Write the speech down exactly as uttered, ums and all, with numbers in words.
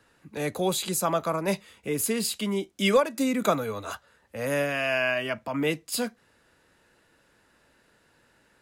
えー、公式様からね、えー、正式に言われているかのような、えー、やっぱめっちゃ